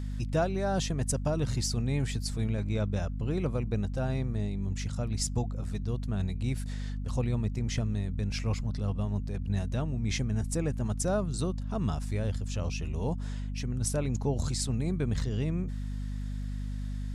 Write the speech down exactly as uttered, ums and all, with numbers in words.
איטליה שמצפה לחיסונים שצפויים להגיע באפריל, אבל בינתיים היא ממשיכה לספוג אבדות מהנגיף. בכל יום מתים שם בין שלוש מאות לארבע מאות בני אדם, ומי שמנצל את המצב זאת המאפיה, איך אפשר שלא, שמנסה למכור חיסונים במחירים